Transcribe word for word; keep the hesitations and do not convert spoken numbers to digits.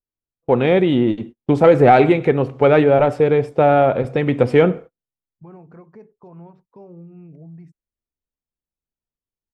poner y tú sabes de alguien que nos pueda ayudar a hacer esta, esta invitación. Bueno, creo que conozco un, un